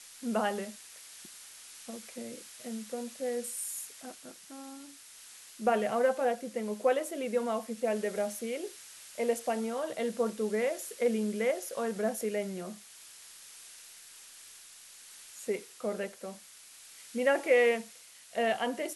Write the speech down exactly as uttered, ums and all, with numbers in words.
Vale. Okey, entonces, ah, ah, ah. Vale, ahora para ti tengo, ¿cuál es el idioma oficial de Brasil? ¿El español, el portugués, el inglés o el brasileño? Sí, correcto. Mira que, eh, antes